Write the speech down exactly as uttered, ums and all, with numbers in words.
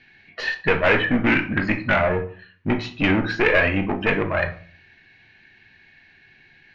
Der Waldhügel Signal mit die höchste Erhebung der Gemeinde.